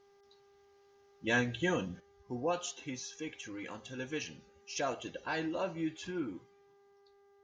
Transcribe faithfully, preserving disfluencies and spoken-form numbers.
Yang Yun, who watched his victory on television, shouted I love you too!